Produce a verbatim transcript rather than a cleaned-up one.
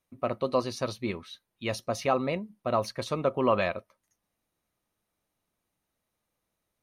per tots els éssers vius, i especialment per als que són de color verd.